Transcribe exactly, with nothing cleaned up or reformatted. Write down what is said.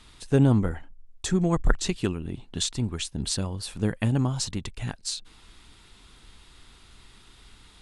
To the number, two more particularly distinguished themselves for their animosity to cats.